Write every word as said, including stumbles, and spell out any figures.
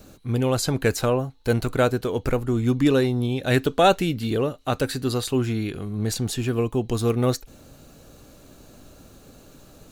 Minule jsem kecal, tentokrát je to opravdu jubilejní a je to pátý díl a tak si to zaslouží, myslím si, že velkou pozornost.